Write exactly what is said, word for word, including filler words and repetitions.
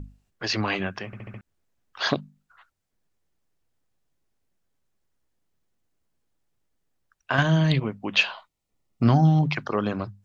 Pues imagínate. Ay, pucha. No, qué problema.